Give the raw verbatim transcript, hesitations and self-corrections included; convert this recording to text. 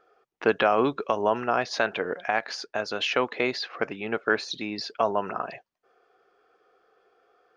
The Daug Alumni Center acts as a showcase for the university's alumni.